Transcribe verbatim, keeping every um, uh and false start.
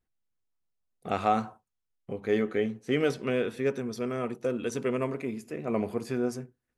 Ajá. Ok, ok. Sí, me, me- fíjate, me suena ahorita el- ese primer nombre que dijiste. A lo mejor sí es ese.